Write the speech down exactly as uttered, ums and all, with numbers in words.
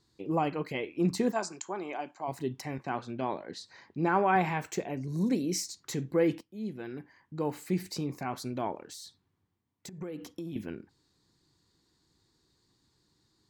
like, okay, in two thousand twenty, I profited ten thousand dollars. Now I have to at least, to break even, go fifteen thousand dollars. To break even.